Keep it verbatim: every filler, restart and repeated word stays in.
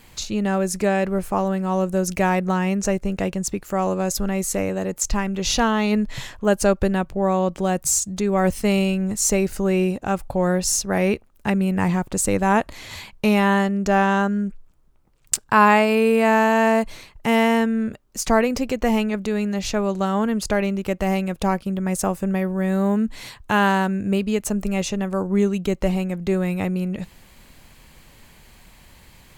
you know, is good. We're following all of those guidelines. I think I can speak for all of us when I say that it's time to shine. Let's open up world. Let's do our thing safely, of course, right? I mean, I have to say that. And um, I uh, am starting to get the hang of doing the show alone. I'm starting to get the hang of talking to myself in my room. Um, maybe it's something I should never really get the hang of doing. I mean,